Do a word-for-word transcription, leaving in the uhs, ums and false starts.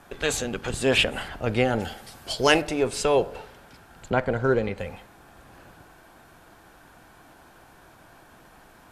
Get this into position. Again, plenty of soap. It's not going to hurt anything.